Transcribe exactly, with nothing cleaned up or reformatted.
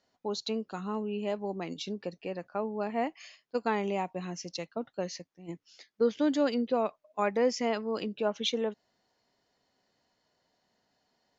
Posting कहाँ हुई है वो मेंशन करके रखा हुआ है, तो काइंडली आप यहाँ से चेकआउट कर सकते हैं। दोस्तों जो इनके ऑर्डर्स हैं वो इनके ऑफिशियल